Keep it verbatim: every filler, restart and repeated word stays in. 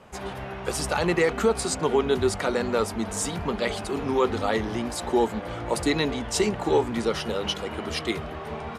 Es ist eine der kürzesten Runden des Kalenders mit sieben Rechts- und nur drei Linkskurven, aus denen die zehn Kurven dieser schnellen Strecke bestehen.